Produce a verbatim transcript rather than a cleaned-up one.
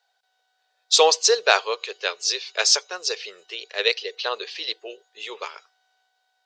Son style baroque tardif a certaines affinités avec les plans de Filippo Juvarra.